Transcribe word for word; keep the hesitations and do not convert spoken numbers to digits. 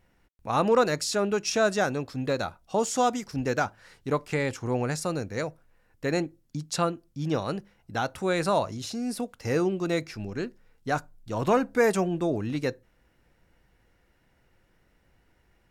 아무런 액션도 취하지 않는 군대다, 허수아비 군대다 이렇게 조롱을 했었는데요. 때는 이천이 년 나토에서 이 신속 대응군의 규모를 약 여덟 배 정도 올리겠다.